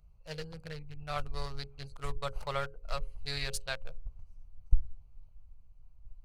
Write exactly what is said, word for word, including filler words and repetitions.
Elijah Craig did not go with this group but followed a few years later.